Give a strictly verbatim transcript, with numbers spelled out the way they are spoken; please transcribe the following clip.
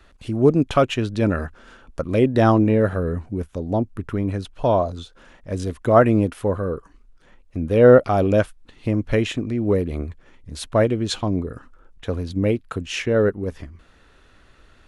He wouldn't touch his dinner, but laid down near her with the lump between his paws, as if guarding it for her. And there I left him patiently waiting, in spite of his hunger, till his mate could share it with him.